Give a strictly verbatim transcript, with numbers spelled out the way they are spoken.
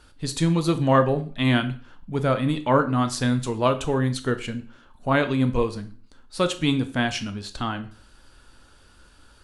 His tomb was of marble and, without any art nonsense or laudatory inscription, quietly imposing, such being the fashion of his time.